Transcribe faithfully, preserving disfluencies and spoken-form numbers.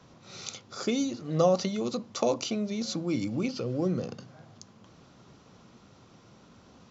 He's not used to talking this way with a woman.